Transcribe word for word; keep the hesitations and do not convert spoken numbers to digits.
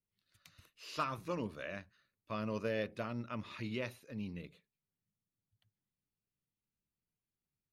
Lladdon nhw fe pan oedd e dan amheuaeth yn unig.